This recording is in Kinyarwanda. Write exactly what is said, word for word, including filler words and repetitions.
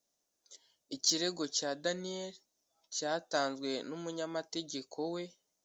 Ikirego cya Daniel cyatanzwe n'umunyamategeko we